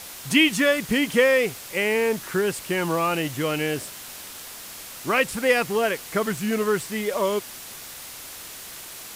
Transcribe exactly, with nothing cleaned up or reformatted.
D J P K and Chris Kamrani join us. Writes for The Athletic, covers the University of